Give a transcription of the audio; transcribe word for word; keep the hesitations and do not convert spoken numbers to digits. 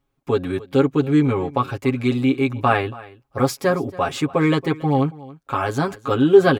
पदव्युत्तर पदवी मेळोवपाखातीर गेल्ली एक बायल रस्त्यार उपाशीं पडल्या तें पळोवन काळजांत कल्ल जालें.